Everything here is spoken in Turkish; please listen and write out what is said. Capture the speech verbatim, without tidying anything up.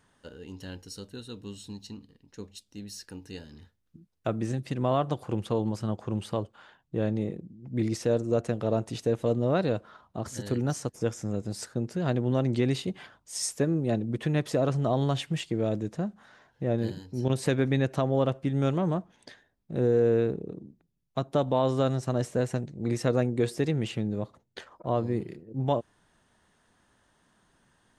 internette satıyorsa bu sizin için çok ciddi bir sıkıntı yani. Ya bizim firmalar da kurumsal olmasına kurumsal. Yani bilgisayarda zaten garanti işleri falan da var ya. Aksi türlü nasıl Evet. satacaksın zaten sıkıntı. Hani bunların gelişi sistem yani bütün hepsi arasında anlaşmış gibi adeta. Yani Evet. bunun sebebini tam olarak bilmiyorum ama eee, hatta bazılarını sana istersen bilgisayardan göstereyim mi şimdi bak. Abi Tamam.